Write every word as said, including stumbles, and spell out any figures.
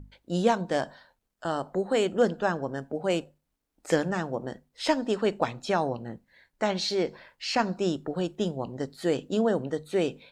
一样的呃，不会论断我们，不会责难我们，上帝会管教我们，但是上帝不会定我们的罪，因为我们的罪